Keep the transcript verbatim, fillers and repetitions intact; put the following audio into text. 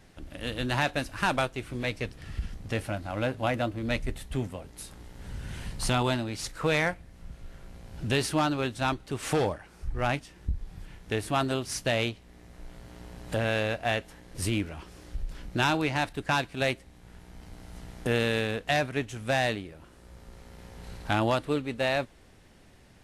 in the happens, how about if we make it different now? Let, why don't we make it two volts? So when we square, this one will jump to four, right? This one will stay uh, at zero. Now we have to calculate uh, average value. And what will be the